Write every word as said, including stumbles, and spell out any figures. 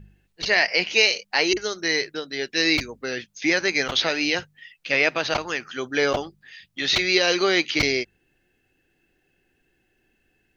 O sea, es que ahí es donde, donde yo te digo, pero fíjate que no sabía qué había pasado con el Club León. Yo sí vi algo de que